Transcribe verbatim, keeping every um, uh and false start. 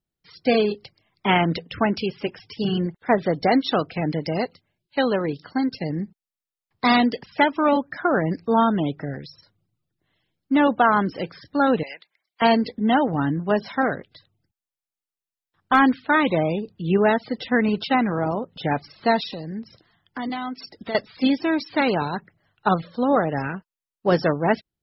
State and twenty sixteen presidential candidate Hillary Clinton, and several current lawmakers. No bombs exploded, and no one was hurt. On Friday, U S Attorney General Jeff Sessions announced that Cesar Sayoc of Florida was arrested